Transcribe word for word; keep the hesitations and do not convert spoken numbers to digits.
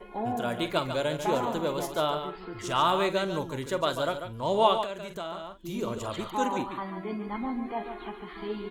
कंत्राटी कामगारांची अर्थव्यवस्था ज्या वेगान नोकरीच्या बाजाराक नवो आकार दिता ती अजापीत करपी.